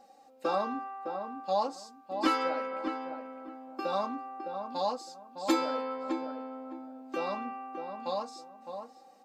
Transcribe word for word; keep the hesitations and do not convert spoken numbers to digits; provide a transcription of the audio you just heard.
thumb, thumb, pause, pause, strike, thumb, thumb, pause, strike, thumb, thumb, pause, pause.